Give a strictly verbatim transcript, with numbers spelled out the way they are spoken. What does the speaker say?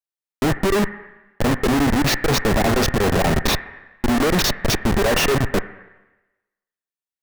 Útil en tenir llistes de dades molt grans i més es produeixen per